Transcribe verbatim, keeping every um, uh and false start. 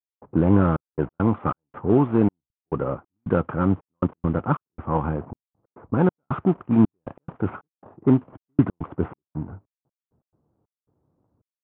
ob länger Gesangverein Frohsinn oder Liederkranz neunzehnhundertacht e V heißen. Meines Erachtens ging der erste Schritt ins Bildungsbefehl.